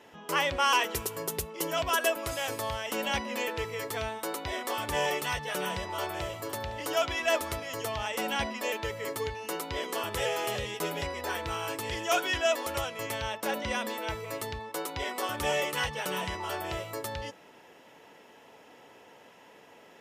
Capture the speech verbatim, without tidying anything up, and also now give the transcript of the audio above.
ai maju inyobale munengo ina kinedekeka emame ina jana emame inyobile muninyo ina kinedekekoni emame ine mekita imani inyobile munoni atati aminake emame ina jana emame